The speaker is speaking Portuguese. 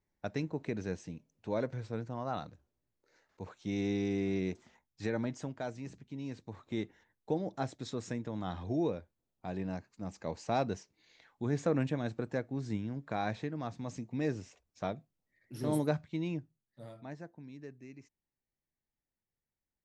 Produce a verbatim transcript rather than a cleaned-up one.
Até em coqueiros é assim. Tu olha pro restaurante e não dá nada. Porque geralmente são casinhas pequenininhas, porque como as pessoas sentam na rua, ali na- nas calçadas, o restaurante é mais pra ter a cozinha, um caixa e no máximo umas cinco mesas, sabe? Então é um Justo. lugar pequenininho. Aham. Mas a comida é deles.